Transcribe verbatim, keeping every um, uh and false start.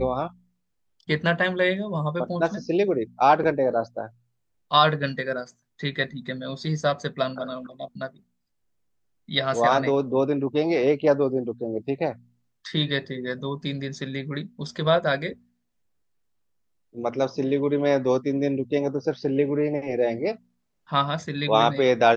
वहाँ। कितना टाइम लगेगा वहां पे पटना पहुंचने? से सिलीगुड़ी आठ घंटे का रास्ता है। आठ घंटे का रास्ता, ठीक है ठीक है, मैं उसी हिसाब से प्लान बनाऊंगा ना अपना भी, यहाँ से वहाँ आने दो का। दो दिन रुकेंगे, एक या दो दिन रुकेंगे, ठीक है। ठीक है ठीक है, दो तीन दिन सिलीगुड़ी, उसके बाद आगे? मतलब सिलीगुड़ी में दो तीन दिन रुकेंगे तो सिर्फ सिलीगुड़ी ही नहीं रहेंगे। हाँ हाँ, सिलीगुड़ी वहाँ नहीं। पे